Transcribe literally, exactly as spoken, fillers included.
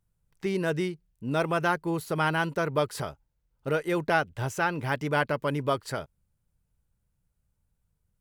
ती नदी नर्मदाको समानान्तर बग्छ र एउटा धसान घाटीबाट पनि बग्छ।